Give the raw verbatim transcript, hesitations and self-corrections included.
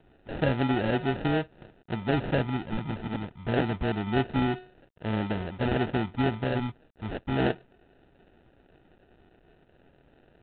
seventy edges here. The base seventy edges are going to get better and better with you, and uh, that is going to give them the split